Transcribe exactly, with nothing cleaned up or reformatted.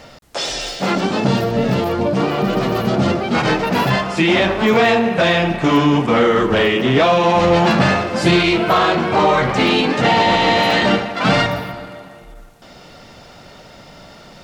C F U N Vancouver Radio, C F U N fourteen ten.